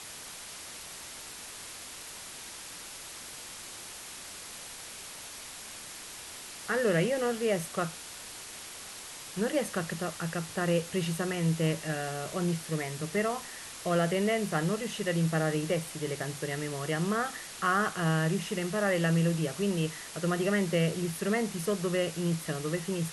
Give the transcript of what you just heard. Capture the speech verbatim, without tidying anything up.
Allora, io non riesco a non riesco a cata a captare precisamente, ehm, ogni strumento, però ho la tendenza a non riuscire ad imparare i testi delle canzoni a memoria, ma a, uhm, riuscire a imparare la melodia. Quindi automaticamente gli strumenti so dove iniziano, dove finiscono